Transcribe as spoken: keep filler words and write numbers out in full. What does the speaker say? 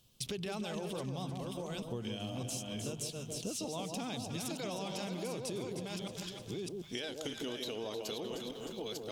He's been down there over a month. Yeah, that's, that's, that's, that's a long time. He's still got a long time to go, too. Yeah, it could go till October.